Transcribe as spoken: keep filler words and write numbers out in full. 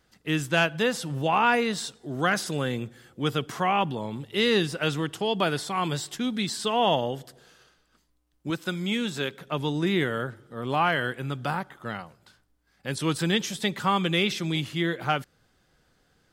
is that this wise wrestling with a problem is, as we're told by the psalmist, to be solved with the music of a lyre or lyre in the background. And so it's an interesting combination we hear have